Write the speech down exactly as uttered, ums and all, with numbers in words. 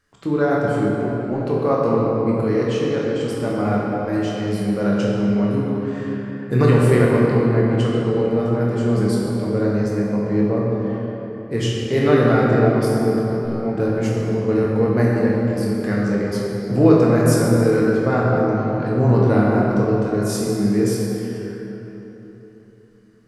A túrát, a fő po pontokat, a logikai egységet, és aztán már ne is nézzünk bele, csak úgy mondjuk. Én nagyon félek attól, hogy megbiccantsak a gondolatmenet, és én azért szoktam belenézni egy papírba. És én nagyon átélem azt, amit mondtál Püspök úr, hogy akkor mennyire kikizünk el az egész. Voltam egyszer egy pár egy monodrámát adott elő egy színművész,